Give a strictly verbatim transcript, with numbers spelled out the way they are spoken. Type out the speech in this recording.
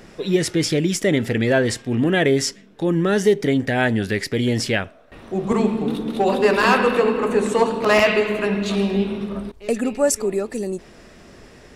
y especialista en enfermedades pulmonares con más de treinta años de experiencia. El grupo, coordenado pelo profesor Kleber Frantini. El grupo descubrió que la